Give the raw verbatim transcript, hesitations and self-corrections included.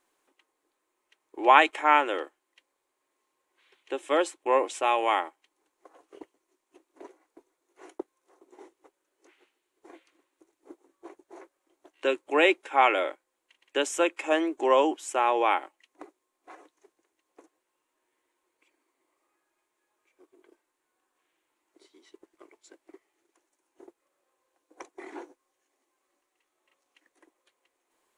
White color. The first word sour. The gray color. The second word sour.